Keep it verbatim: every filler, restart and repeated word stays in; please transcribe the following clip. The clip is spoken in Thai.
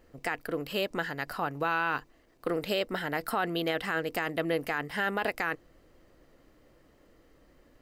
การกรุงเทพมหานครว่ากรุงเทพมหานครมีแนวทางในการดำเนินการห้ามาตรการ